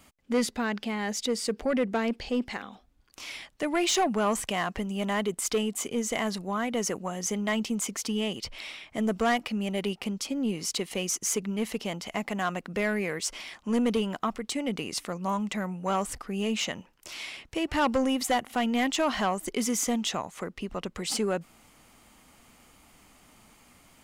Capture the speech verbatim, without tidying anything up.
This podcast is supported by PayPal. The racial wealth gap in the United States is as wide as it was in nineteen sixty-eight, and the Black community continues to face significant economic barriers, limiting opportunities for long-term wealth creation. PayPal believes that financial health is essential for people to pursue a